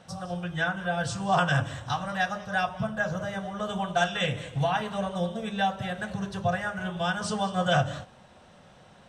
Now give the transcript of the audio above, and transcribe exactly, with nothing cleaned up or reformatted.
മുമ്പിൽ ഞാനൊരു അശുവാണ്, അവരുടെ അകത്തൊരു അപ്പന്റെ ഹൃദയം ഉള്ളത് കൊണ്ടല്ലേ വായി തുറന്ന് ഒന്നുമില്ലാത്ത എന്നെ കുറിച്ച് പറയാനൊരു മനസ്സ് വന്നത്.